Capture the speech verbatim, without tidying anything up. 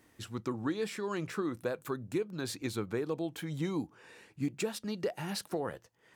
with the reassuring truth that forgiveness is available to you. You just need to ask for it.